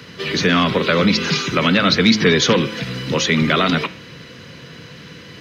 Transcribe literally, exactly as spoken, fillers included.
que se llama Protagonistas. La mañana se viste de sol o se engalana